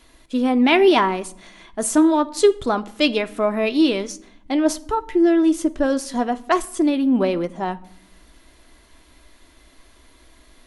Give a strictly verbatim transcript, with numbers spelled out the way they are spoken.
She had merry eyes, a somewhat too plump figure for her years, and was popularly supposed to have a fascinating way with her.